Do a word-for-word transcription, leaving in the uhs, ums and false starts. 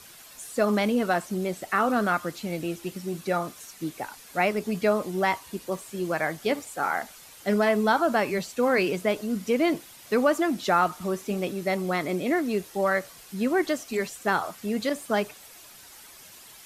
so many of us miss out on opportunities because we don't speak up, right? Like we don't let people see what our gifts are. And what I love about your story is that you didn't, there was no job posting that you then went and interviewed for. You were just yourself. You just like